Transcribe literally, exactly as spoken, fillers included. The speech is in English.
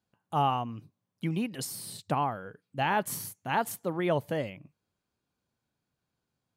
Um, you need to start. That's that's the real thing.